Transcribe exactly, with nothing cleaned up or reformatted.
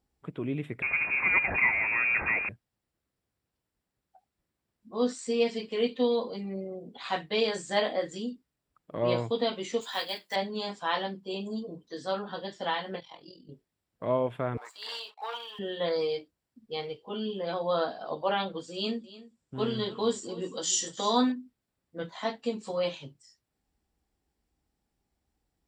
ممكن تقولي لي فكرة؟ بص، هي فكرته ان الحباية الزرقاء دي اه. بياخدها بيشوف حاجات تانية في عالم تاني، وبتظهر له حاجات في العالم الحقيقي. اه وفي فاهمك. كل يعني كل هو عبارة عن جزئين. مم. كل جزء بيبقى الشيطان متحكم في واحد.